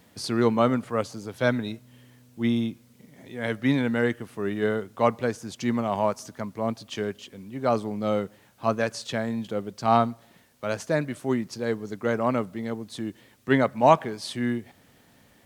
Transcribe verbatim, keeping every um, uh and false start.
a surreal moment for us as a family. We you know, have been in America for a year. God placed this dream on our hearts to come plant a church, and you guys will know how that's changed over time. But I stand before you today with the great honor of being able to bring up Marcus, who